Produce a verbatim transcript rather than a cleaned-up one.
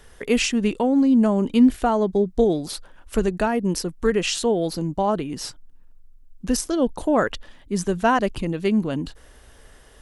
issue the only known infallible bulls for the guidance of British souls and bodies. This little court is the Vatican of England.